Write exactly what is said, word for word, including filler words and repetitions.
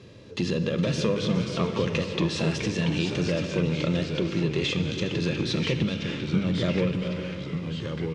tizeddel beszorzom, akkor kétszáztizenhétezer forint a nettó fizetésünk kétezer-huszonkettőben, nagyjából